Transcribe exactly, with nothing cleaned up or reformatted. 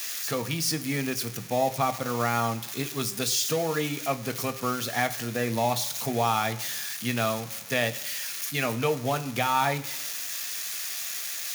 cohesive units with the ball popping around. It was the story of the Clippers after they lost Kawhi, you know, that, you know, no one guy